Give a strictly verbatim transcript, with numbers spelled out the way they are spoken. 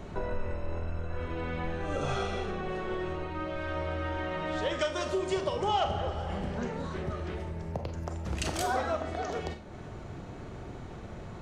谁敢在租界捣乱？